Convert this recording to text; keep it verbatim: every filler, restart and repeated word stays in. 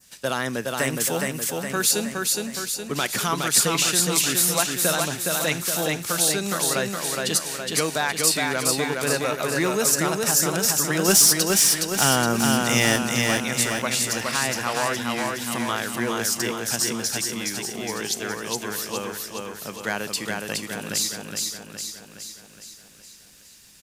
that I am a that thankful, thankful person, person, person. Would my conversations reflect that I'm a thankful person, or would I just go back to I'm a little bit of a realist, not a pessimist, a realist, realist, um, and and answer questions like, hi, how are you, from my realistic, pessimistic view, or is there an overflow of gratitude and thankfulness?